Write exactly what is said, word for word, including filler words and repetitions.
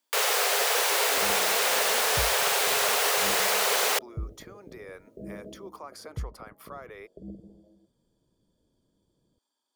Blue tuned in at two o'clock Central Time Friday.